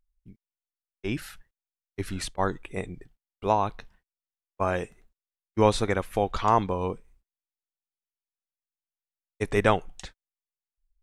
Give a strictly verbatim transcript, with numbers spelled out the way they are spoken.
safe if you spark and block, but you also get a full combo if they don't.